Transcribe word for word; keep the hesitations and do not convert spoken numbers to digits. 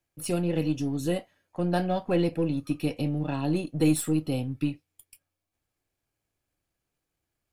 convinzioni religiose, condannò quelle politiche e morali dei suoi tempi.